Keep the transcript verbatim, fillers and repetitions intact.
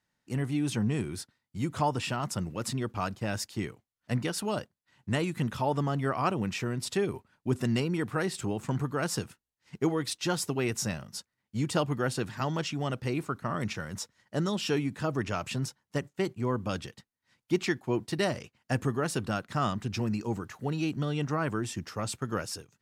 Interviews or news, you call the shots on what's in your podcast queue. And guess what? Now you can call them on your auto insurance too with the Name Your Price tool from Progressive. It works just the way it sounds. You tell Progressive how much you want to pay for car insurance, and they'll show you coverage options that fit your budget. Get your quote today at Progressive dot com to join the over twenty-eight million drivers who trust Progressive.